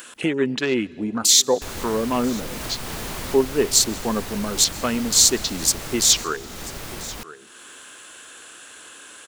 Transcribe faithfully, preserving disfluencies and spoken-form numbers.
Here indeed we must stop for a moment, for this is one of the most famous cities of history.